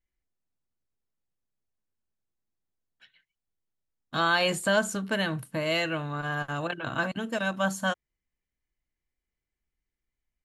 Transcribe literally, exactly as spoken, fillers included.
Ay, estaba súper enferma. Bueno, a mí nunca me ha pasado.